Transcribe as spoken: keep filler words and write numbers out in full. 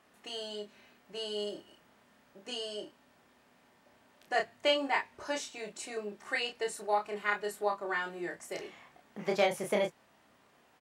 the the the the thing that pushed you to create this walk and have this walk around New York City? The Genesis Center.